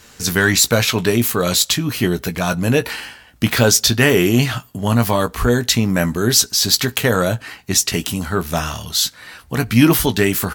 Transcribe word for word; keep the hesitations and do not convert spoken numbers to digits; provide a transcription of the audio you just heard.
It's a very special day for us too here at the God Minute, because today one of our prayer team members, Sister Kara, is taking her vows. What a beautiful day for